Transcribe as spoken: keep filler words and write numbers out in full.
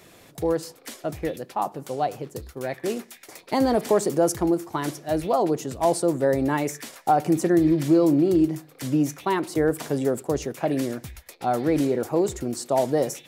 of course, up here at the top if the light hits it correctly. And then of course it does come with clamps as well, which is also very nice, uh, considering you will need these clamps here because you're, of course, you're cutting your uh, radiator hose to install this.